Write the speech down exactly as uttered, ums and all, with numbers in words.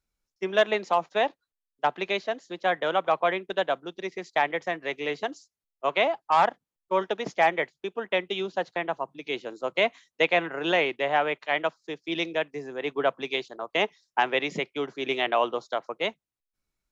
Similarly, in software, the applications which are developed according to the W three C standards and regulations, okay, are told to be standards. People tend to use such kind of applications, okay. They can rely, they have a kind of feeling that this is a very good application, okay. I'm very secured feeling and all those stuff, okay.